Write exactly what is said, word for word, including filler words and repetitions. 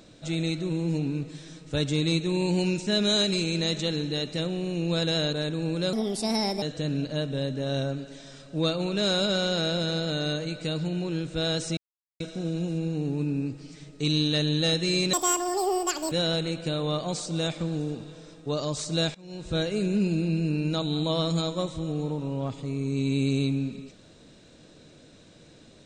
فجلدوهم فجلدوهم ثمانين جلدة ولا بلوا لهم شهادة أبدا وأولئك هم الفاسقون إلا الذين تابوا من بعد ذلك وأصلحوا وأصلحوا فإن الله غفور رحيم.